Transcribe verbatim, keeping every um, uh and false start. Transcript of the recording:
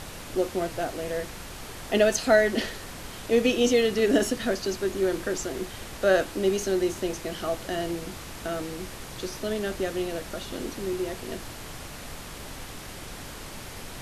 look more at that later. I know it's hard. It would be easier to do this if I was just with you in person, but maybe some of these things can help, and um, just let me know if you have any other questions, and maybe I can